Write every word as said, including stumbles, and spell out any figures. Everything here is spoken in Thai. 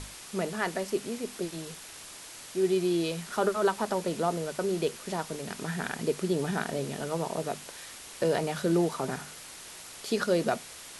เหมือนผ่านไปสิบยี่สิบปีอยู่ดีๆเขาโดนลักพาตัวไปอีกรอบหนึ่งแล้วก็มีเด็กผู้ชายคนหนึ่งอะมาหาเด็กผู้หญิงมาหาอะไรเงี้ยแล้วก็บอกว่าแบบเอออันนี้คือลูกเขานะที่เคยแบบ